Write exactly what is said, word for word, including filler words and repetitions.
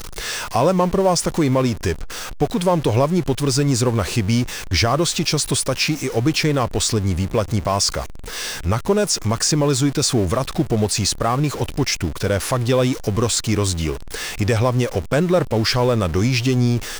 Ale mám pro vás takový malý tip. Pokud vám to hlavní potvrzení zrovna chybí, k žádosti často stačí i obyčejná poslední výplatní páska. Nakonec maximalizujte svou vratku pomocí správných odpočtů, které fakt dělají obrovský rozdíl. Jde hlavně o pendler paušále na dojíždění,